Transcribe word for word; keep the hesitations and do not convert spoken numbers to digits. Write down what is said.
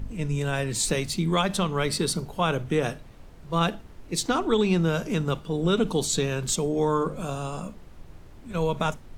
in the United States. He writes on racism quite a bit, but it's not really in the in the political sense or uh, you know about